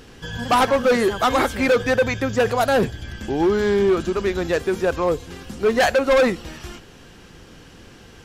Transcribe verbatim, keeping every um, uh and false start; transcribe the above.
Ba con người, ba con Haki đầu tiên đã bị tiêu diệt các bạn ơi. Ui, chúng đã bị người nhện tiêu diệt rồi. Người nhện đâu rồi?